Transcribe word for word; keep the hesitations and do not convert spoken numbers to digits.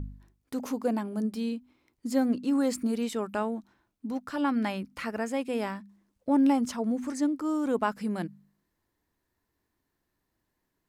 दुखु गोनांमोन दि जों इउ.एस.नि रिसर्टआव बुक खालामनाय थाग्रा जायगाया अनलाइन सावमुफोरजों गोरोबाखैमोन।